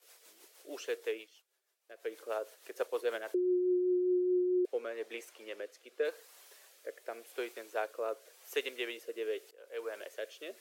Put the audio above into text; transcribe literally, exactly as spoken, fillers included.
ušetriš. Napríklad, keď sa pozrieme na pomerne blízky nemecký trh, tak tam stojí ten základ sedem deväťdesiatdeväť eur mesačne.